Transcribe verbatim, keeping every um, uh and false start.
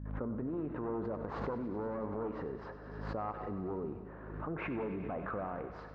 From beneath rose up a steady roar of voices, soft and woolly, punctuated by cries.